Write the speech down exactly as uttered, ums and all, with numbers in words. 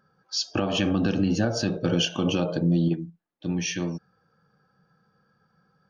Справжня модернізація перешкоджатиме їм, тому що